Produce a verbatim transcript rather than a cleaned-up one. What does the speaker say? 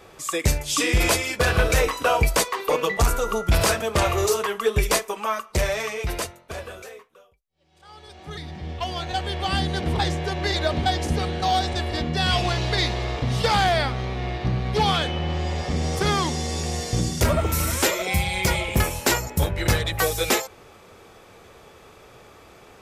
Six. She better lay low for the monster who be claiming my hood and really ain't for my gang. Better lay low. Count of three. I want everybody in the place to be to make some noise if you're down with me. Yeah. One, two. Hey, hope you're ready for the next.